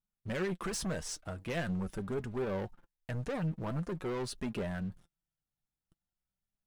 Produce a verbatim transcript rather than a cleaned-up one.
Merry Christmas, again with a good will, and then one of the girls began,